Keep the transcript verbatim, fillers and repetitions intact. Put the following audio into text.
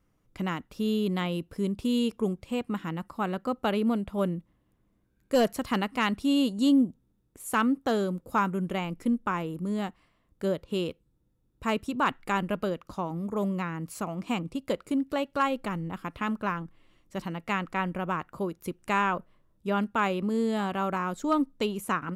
ขณะที่ในพื้นที่กรุงเทพมหานครและก็ปริมณฑลเกิดสถานการณ์ที่ยิ่งซ้ำเติมความรุนแรงขึ้นไปเมื่อเกิดเหตุภัยพิบัติการระเบิดของโรงงานสองแห่งที่เกิดขึ้นใกล้ๆกันนะคะท่ามกลางสถานการณ์การระบาดโควิด สิบเก้า ย้อนไปเมื่อราวๆช่วงตีสาม